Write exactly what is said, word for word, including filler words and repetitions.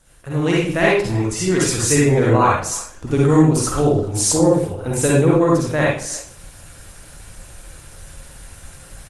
And the lady thanked him with tears for saving their lives, but the girl was cold and scornful and said no words of thanks.